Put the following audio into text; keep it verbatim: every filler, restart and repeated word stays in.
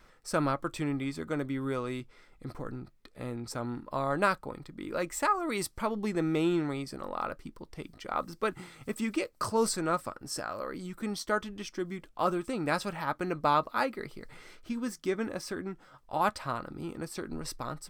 some opportunities are going to be really important and some are not going to be. Like, salary is probably the main reason a lot of people take jobs, but if you get close enough on salary, you can start to distribute other things. That's what happened to Bob Iger here. He was given a certain autonomy and a certain responsibility